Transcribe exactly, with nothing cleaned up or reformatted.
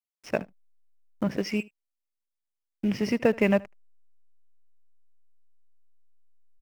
O sea, no sé si, no sé si te tiene,